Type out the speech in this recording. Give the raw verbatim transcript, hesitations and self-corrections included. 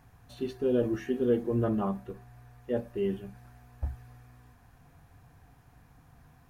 Assistere all'uscita del condannato, e attese.